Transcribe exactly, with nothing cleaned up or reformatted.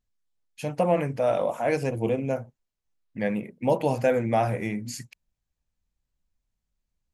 عشان طبعا انت حاجه زي الغوريلا، يعني مطوه هتعمل معاها ايه؟